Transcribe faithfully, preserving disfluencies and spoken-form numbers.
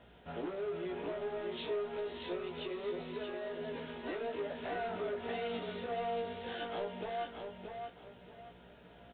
Will you believe the sweet kisses? Will you ever be safe?